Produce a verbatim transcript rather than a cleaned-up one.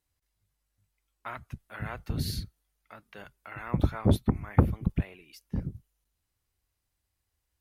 Add Ratus at the Roundhouse to my funk playlist.